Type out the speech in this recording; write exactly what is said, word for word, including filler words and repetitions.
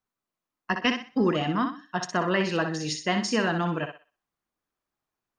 Aquest teorema estableix l'existència de nombres racionals.